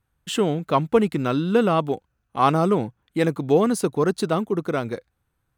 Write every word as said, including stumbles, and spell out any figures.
இந்த வருஷம் கம்பெனிக்கு நல்ல லாபம், ஆனாலும் எனக்கு போனஸ குறைச்சு தான் குடுக்கறாங்க.